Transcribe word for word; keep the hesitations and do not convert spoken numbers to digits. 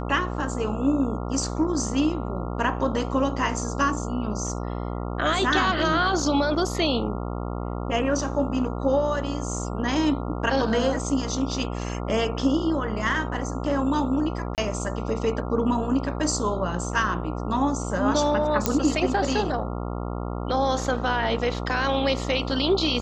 tentar fazer um exclusivo para poder colocar esses vasinhos. Ai, sabe? Que arraso, mando sim. E aí eu já combino cores, né? Para uhum. poder, assim, a gente, é, quem olhar, parece que é uma única peça, que foi feita por uma única pessoa, sabe? Nossa, eu acho Nossa, que vai ficar bonito. Sensacional. Nossa, vai, vai ficar um efeito lindíssimo.